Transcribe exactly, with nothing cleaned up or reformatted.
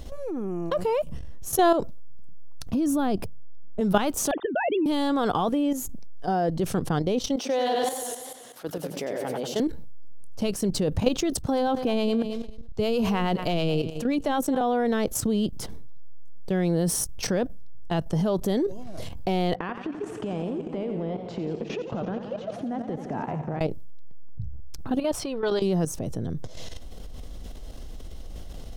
Hmm. Okay. So he's like, invites him on all these uh, different foundation trips for the Jarrett Foundation. Takes him to a Patriots playoff game. They had a three thousand dollars a night suite during this trip at the Hilton. And after this game, they went to a strip club. Like, he just met this guy, right? But I guess he really has faith in him.